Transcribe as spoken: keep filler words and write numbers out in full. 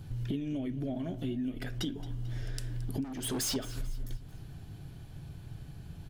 il noi buono e il noi cattivo, come giusto che sia.